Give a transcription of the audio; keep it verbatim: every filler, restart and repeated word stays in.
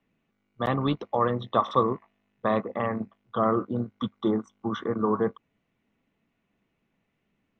Man with orange duffel bag and girl in pigtails push a loaded